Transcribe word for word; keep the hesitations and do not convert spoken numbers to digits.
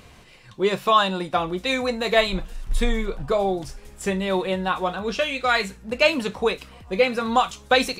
We are finally done. We do win the game, two goals to nil in that one. And we'll show you guys, the games are quick. The games are much basic.